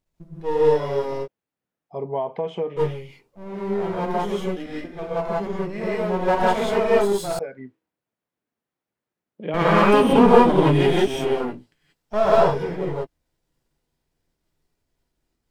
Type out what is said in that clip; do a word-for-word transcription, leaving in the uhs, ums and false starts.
أربعتاشر أربعتاشر تقريبا. يعني